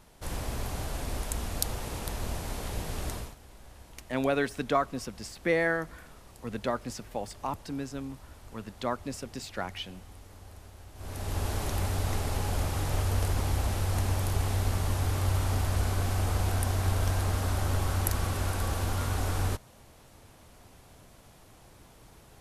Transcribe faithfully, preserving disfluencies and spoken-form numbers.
And whether it's the darkness of despair, or the darkness of false optimism, or the darkness of distraction,